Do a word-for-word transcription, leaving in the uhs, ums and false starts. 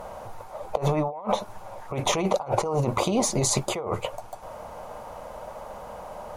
that we won't retreat until the peace is secured.